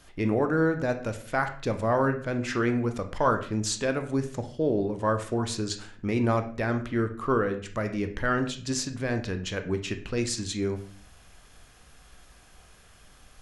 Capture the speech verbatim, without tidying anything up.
in order that the fact of our adventuring with a part instead of with the whole of our forces may not damp your courage by the apparent disadvantage at which it places you.